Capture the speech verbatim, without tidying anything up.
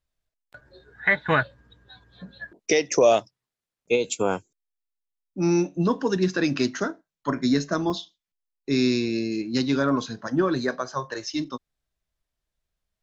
Quechua. Quechua. Quechua. Mm, no podría estar en quechua, porque ya estamos, eh, ya llegaron los españoles, ya ha pasado trescientos